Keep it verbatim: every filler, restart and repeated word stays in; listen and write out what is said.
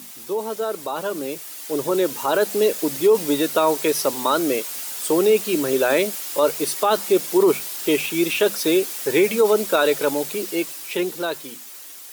दो हज़ार बारह में उन्होंने भारत में उद्योग विजेताओं के सम्मान में सोने की महिलाएं और इस्पात के पुरुष के शीर्षक से रेडियो वन कार्यक्रमों की एक श्रृंखला की।